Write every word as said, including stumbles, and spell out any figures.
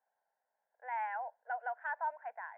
แล้วเราเราค่าซ่อมใครจ่าย